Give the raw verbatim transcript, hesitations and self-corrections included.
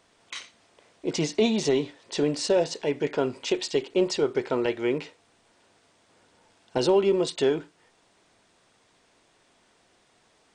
It is easy to insert a brick-on chipstick into a brick-on leg ring, as all you must do